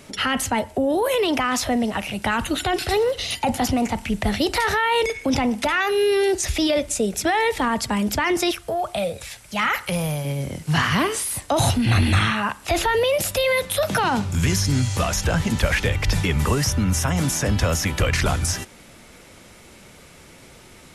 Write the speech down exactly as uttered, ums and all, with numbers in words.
H zwei O in den gasförmigen Aggregatzustand bringen, etwas Mentapiperita rein und dann ganz viel C zwölf H zweiundzwanzig O elf. Ja? Äh, was? Och, Mama, Pfefferminztee mit Zucker. Wissen, was dahinter steckt. Im größten Science Center Süddeutschlands.